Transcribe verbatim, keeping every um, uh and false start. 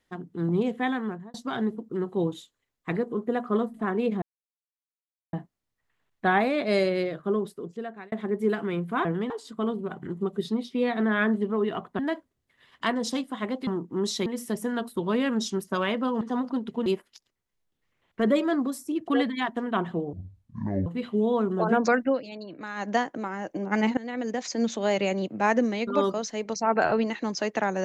ان هي فعلا ملهاش بقى نق- نقاش. حاجات قلت لك خلاص عليها، تعالى آه خلاص قلت لك عليها الحاجات دي لا ما ينفعش ما ينفعش، خلاص بقى ما تناقشنيش فيها، انا عندي رؤيه اكتر منك. انا شايفه حاجات م- مش شايفة، لسه سنك صغير مش مستوعبه، وانت ممكن تكون ايه. فدايما بصي كل ده يعتمد على الحوار، لو في حوار ما وانا بين. برضو يعني مع ده، مع مع ان احنا نعمل ده في سن صغير، يعني بعد ما يكبر خلاص هيبقى صعب قوي ان احنا نسيطر على